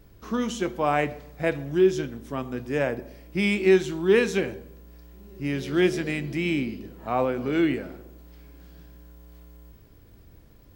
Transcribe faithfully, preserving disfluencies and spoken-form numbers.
crucified had risen from the dead. He is risen. He is risen indeed. Hallelujah.